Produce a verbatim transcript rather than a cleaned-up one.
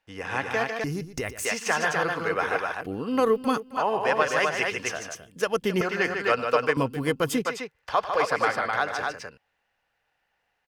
यहाँका केही ट्याक्सी चालकहरूको व्यवहार पूर्ण रूपमा अव्यावसायिक देखिन्छ जब तिनीहरूले गन्तव्यमा पुगेपछि थप पैसा माग्न थाल्छन्।